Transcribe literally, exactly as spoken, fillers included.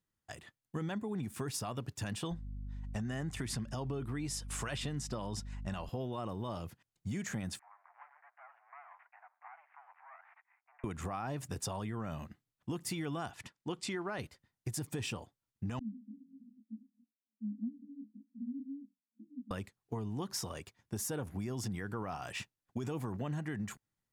Remember when you first saw the potential? And then through some elbow grease, fresh installs, and a whole lot of love, you transformed one hundred thousand miles and a body full of rust into a drive that's all your own. Look to your left. Look to your right. It's official. No like or looks like the set of wheels in your garage. With over one hundred twenty